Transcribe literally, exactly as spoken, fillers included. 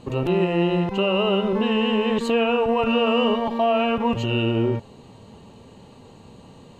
不真理，真理，千万人还不知。